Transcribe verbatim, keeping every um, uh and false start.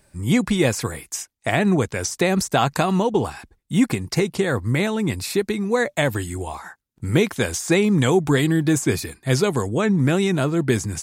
U P S rates. And with the Stamps dot com mobile app, you can take care of mailing and shipping wherever you are. Make the same no-brainer decision as over one million other businesses.